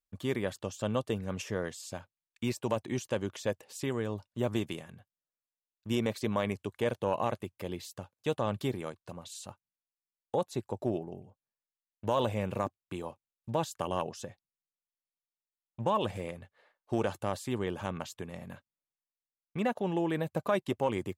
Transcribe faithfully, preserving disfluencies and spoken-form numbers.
kirjastossa Nottinghamshiressä istuvat ystävykset Cyril ja Vivian. Viimeksi mainittu kertoo artikkelista, jota on kirjoittamassa. Otsikko kuuluu: Valheen rappio, vastalause. Valheen, huudahtaa Cyril hämmästyneenä. Minä kun luulin, että kaikki poliitikot